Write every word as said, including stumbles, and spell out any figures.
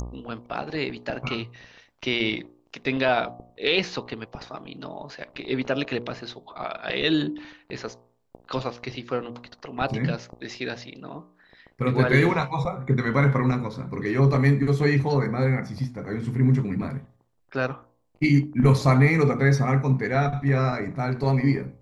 un buen padre, evitar que, que, que tenga eso que me pasó a mí, ¿no? O sea, que evitarle que le pase eso a, a él, esas cosas que sí fueron un poquito ¿sí? traumáticas, decir así, ¿no? Pero te, te digo Igual, una cosa, que te prepares para una cosa, porque yo también, yo soy hijo de madre narcisista, también sufrí mucho con mi madre. claro, Y lo sané, lo traté de sanar con terapia y tal toda mi vida.